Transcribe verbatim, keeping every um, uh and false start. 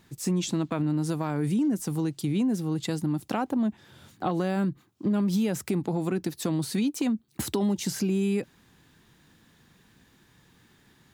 цинічно, напевно, називаю війни. Це великі війни з величезними втратами. Але нам є з ким поговорити в цьому світі, в тому числі